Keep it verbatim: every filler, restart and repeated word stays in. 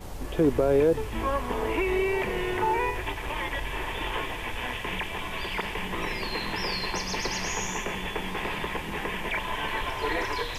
Too bad.